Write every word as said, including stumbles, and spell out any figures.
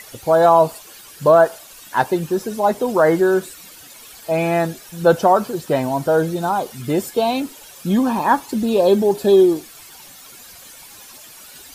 the playoffs. But I think this is like the Raiders and the Chargers game on Thursday night. This game, you have to be able to